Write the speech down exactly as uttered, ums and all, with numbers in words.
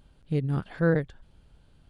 He had not heard.